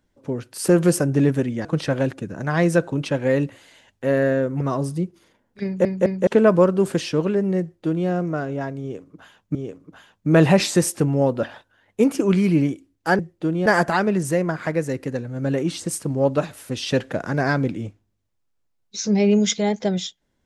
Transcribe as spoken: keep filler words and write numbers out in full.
سبورت سيرفيس اند ديليفري، يعني اكون شغال كده، انا عايز اكون شغال. آه، ما قصدي مهم. المشكلة برضو في الشغل ان الدنيا ما يعني م- ملهاش سيستم واضح. انتي قولي لي ليه انا الدنيا، انا اتعامل ازاي مع حاجة زي كده لما ما الاقيش سيستم واضح في الشركة، انا اعمل ايه؟ بس ما هي دي مشكلة، انت مش